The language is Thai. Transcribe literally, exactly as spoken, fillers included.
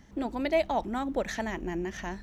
หนูก็ไม่ได้ออกนอกบทขนาดนั้นนะคะ